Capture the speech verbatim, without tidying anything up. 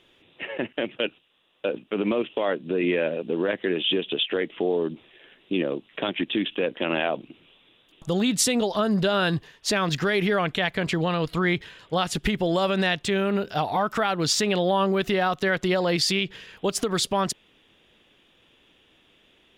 but uh, for the most part, the uh, the record is just a straightforward, you know, country two-step kind of album. The lead single, Undone, sounds great here on Cat Country one oh three. Lots of people loving that tune. Uh, our crowd was singing along with you out there at the L A C. What's the response?